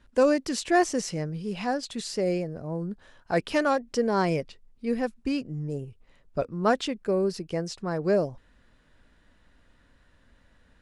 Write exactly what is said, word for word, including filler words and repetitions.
Though it distresses him, he has to say and own, I cannot deny it. You have beaten me, but much it goes against my will.